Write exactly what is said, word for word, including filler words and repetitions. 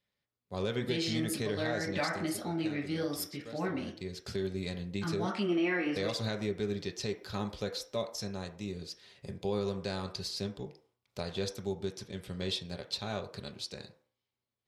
While every great Visions communicator blur, has an darkness only reveals before me. Ideas clearly and in detail. I'm walking in areas. They also have the ability to take complex thoughts and ideas and boil them down to simple, digestible bits of information that a child can understand.